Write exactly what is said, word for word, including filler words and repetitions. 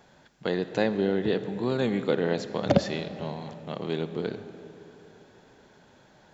By the time we already at Punggol, then we got the response say no, not available.